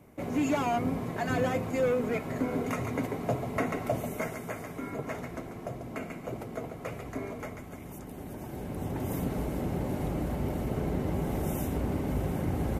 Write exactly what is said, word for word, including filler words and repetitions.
The yarn, and I like the old Rick.